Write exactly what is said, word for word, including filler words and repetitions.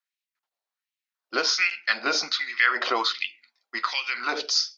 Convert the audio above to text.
Listen and listen to me very closely. We call them lifts.